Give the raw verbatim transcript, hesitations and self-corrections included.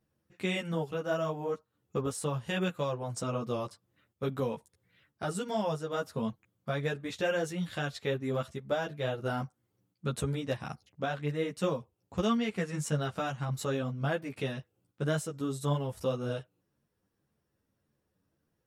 که نقره در آورد و به صاحب کاروانسرا داد و گفت از او مواظبت کن و اگر بیشتر از این خرج کردی وقتی برگردم به تو میدهم. بقیده تو کدام یک از این سه نفر همسایه آن مردی که به دست دزدان افتاده